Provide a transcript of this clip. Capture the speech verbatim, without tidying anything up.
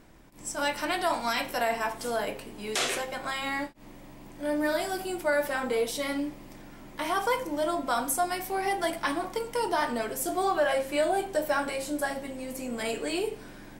So I kind of don't like that I have to like use a second layer. And I'm really looking for a foundation. I have like little bumps on my forehead. Like I don't think they're that noticeable, but I feel like the foundations I've been using lately